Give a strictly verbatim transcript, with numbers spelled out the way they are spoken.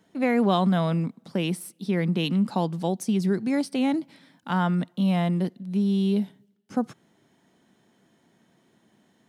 very well-known place here in Dayton called Voltzi's Root Beer Stand. Um, and the proprietor